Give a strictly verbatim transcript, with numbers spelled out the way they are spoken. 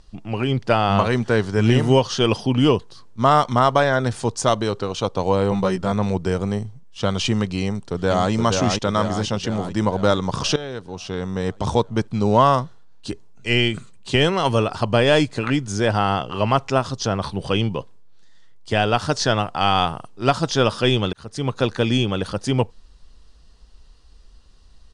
מראים את הריווח של החוליות. מה הבעיה הנפוצה ביותר שאתה רואה היום בעידן המודרני? שאנשים מגיעים, אתה יודע, האם משהו השתנה מזה שאנשים עובדים הרבה על מחשב, או שהם פחות בתנועה? כן, אבל הבעיה העיקרית זה הרמת לחץ שאנחנו חיים בה. כי הלחץ, הלחץ של החיים, הלחצים הכלכליים, הלחצים